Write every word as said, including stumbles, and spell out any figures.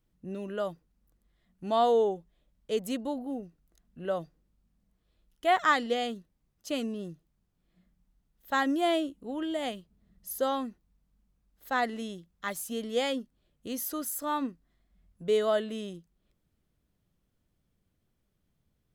nulo mao edibugu lo ke alei cheni famiei ulei som fali asieliei isosom beoli